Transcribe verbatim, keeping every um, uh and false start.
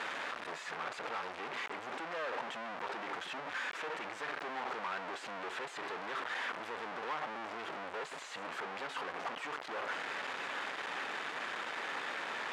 Ça peut arriver, et vous tenez à continuer de porter des costumes, faites exactement comme Ryan Gosling le fait, c'est-à-dire vous avez le droit d'ouvrir une veste si vous le faites bien sur la couture qui a